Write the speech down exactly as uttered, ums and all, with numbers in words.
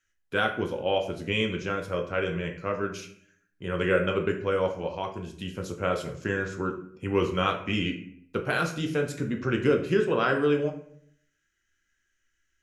Dak was off his game. The Giants had a tight end man coverage. You know, they got another big play off of a Hawkins defensive pass interference where he was not beat. The pass defense could be pretty good. Here's what I really want.